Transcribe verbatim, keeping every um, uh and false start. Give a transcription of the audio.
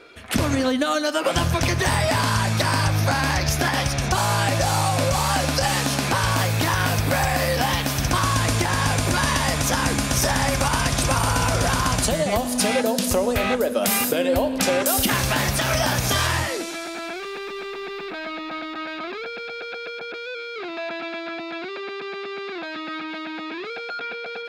But really, no, another motherfucking day. I can't fix this. I don't want this. I can't breathe it. I can't bear to see much more. Turn it off, turn it up, throw it in the river. Burn it up, turn it up. Can't bear to the sea.